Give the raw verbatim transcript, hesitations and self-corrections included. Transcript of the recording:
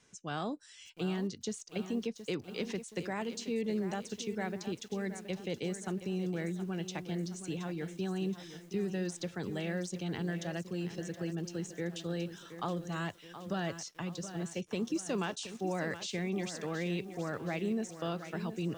as well. And just, I think if it, if it's the gratitude and that's what you gravitate towards, if it is something where you want to check in to see how you're feeling through those different layers, again, energetically, physically, mentally, spiritually, all of that. But I just want to say thank you so much for sharing your story, for writing this book, for helping